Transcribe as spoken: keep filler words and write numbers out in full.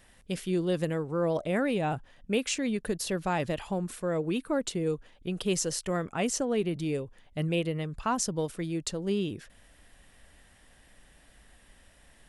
If you live in a rural area, make sure you could survive at home for a week or two in case a storm isolated you and made it impossible for you to leave.